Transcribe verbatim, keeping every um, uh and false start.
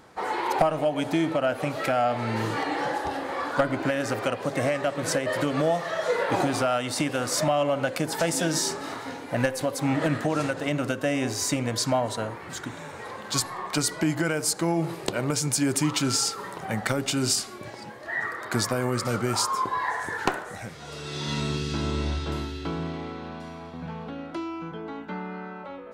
It's part of what we do, but I think um, rugby players have got to put their hand up and say to do it more, because uh, you see the smile on the kids' faces, and that's what's important at the end of the day, is seeing them smile, so it's good. Just, just be good at school and listen to your teachers and coaches, because they always know best.